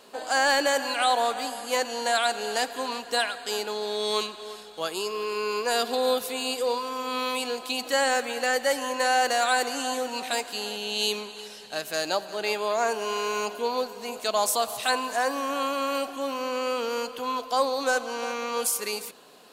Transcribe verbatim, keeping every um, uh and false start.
قرآنا عربيا لعلكم تعقلون وإنه في أم الكتاب لدينا لعلي حكيم أفنضرب عنكم الذكر صفحا أن كنتم قوما مسرفين